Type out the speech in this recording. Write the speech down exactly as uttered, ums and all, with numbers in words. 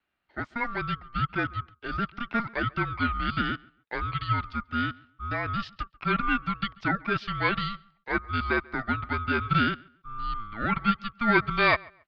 ಹೊಸ ಮನೆಗೆ ಬೇಕಾಗಿದ್ದ ಎಲೆಕ್ಟ್ರಿಕಲ್ ಐಟಮ್ಗಳ ಮೇಲೆ ಅಂಗಡಿಯವ್ರ ಜೊತೆ ನಾನಿಷ್ಟು ಕಡಿಮೆ ದುಡ್ಡಿಗೆ ಚೌಕಾಶಿ ಮಾಡಿ ಅದನ್ನೆಲ್ಲ ತಗೊಂಡ್ ಬಂದೆ ಅಂದ್ರೆ ನೀನ್ ನೋಡ್ಬೇಕಿತ್ತು ಅದನ್ನ.